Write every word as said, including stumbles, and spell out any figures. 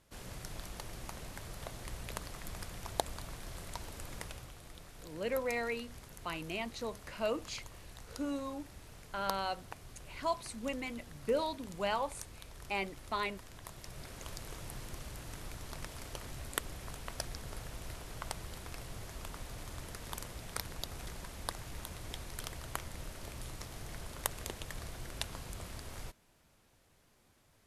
Literary financial coach who uh, helps women build wealth and find